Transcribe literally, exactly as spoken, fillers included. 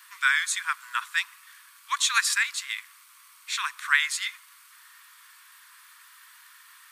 Those who have nothing? What shall I say to you? Shall I praise you?